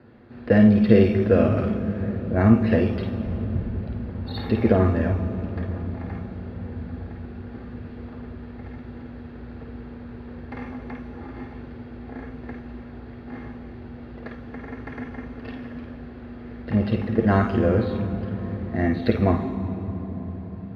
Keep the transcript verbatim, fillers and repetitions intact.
Then you take the round plate, stick it on there. Then you take the binoculars and stick them on.